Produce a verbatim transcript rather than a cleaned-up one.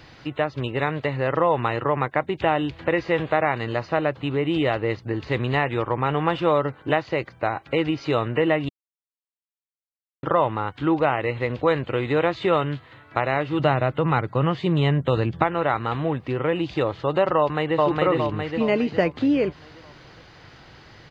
migrantes de Roma y Roma Capital presentarán en la Sala Tiberíades del Seminario Romano Mayor la sexta edición de la guía Roma, lugares de encuentro y de oración, para ayudar a tomar conocimiento del panorama multirreligioso de Roma y de su provincia. Finaliza aquí el